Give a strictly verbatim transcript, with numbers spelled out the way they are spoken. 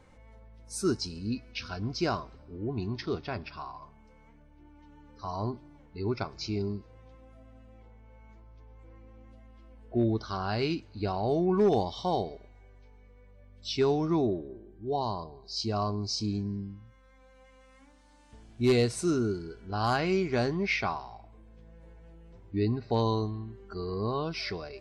四级沉将无名彻战场。唐·刘长卿。古台摇落后，秋入望乡心。也似来人少，云峰隔水